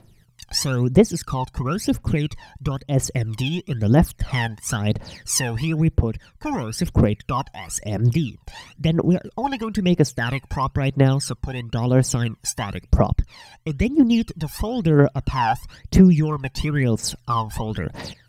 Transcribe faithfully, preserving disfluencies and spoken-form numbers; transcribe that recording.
So this is called corrosivecrate.smd in the left hand side. So here we put corrosivecrate.smd. Then we're only going to make a static prop right now, so put in dollar sign static prop. And then you need the folder a path to your materials um, folder.